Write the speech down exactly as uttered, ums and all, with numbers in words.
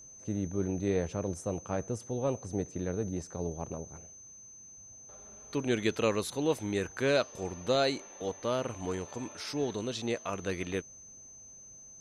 Әскери бөлімде жарылыстан қайтыс болған қызметкерлерді еске алуға арналған. Турнирге Тұрар Рысқұлов, Меркі, Қордай, Отар, Мойынқұм, Шу ауданы және ардагерлер